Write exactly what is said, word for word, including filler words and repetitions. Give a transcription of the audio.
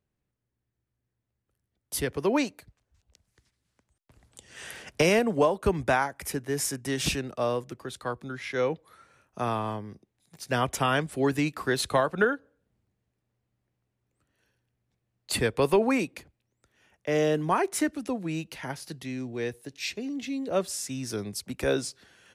Tip of the week. And welcome back to this edition of the Chris Carpenter Show. Um, it's now time for the Chris Carpenter Tip of the Week. And my tip of the week has to do with the changing of seasons, because